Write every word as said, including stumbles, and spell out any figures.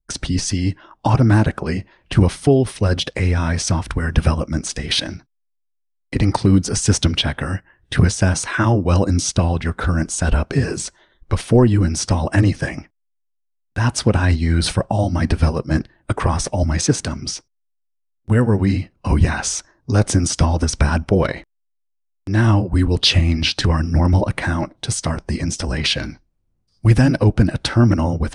P C automatically to a full-fledged A I software development station. It includes a system checker to assess how well installed your current setup is before you install anything. That's what I use for all my development across all my systems. Where were we? Oh yes, let's install this bad boy. Now we will change to our normal account to start the installation. We then open a terminal with